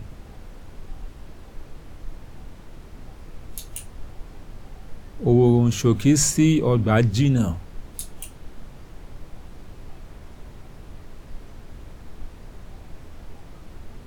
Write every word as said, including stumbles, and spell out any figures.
Òwòrò-ṣòkí sí ọgbà jìnnà.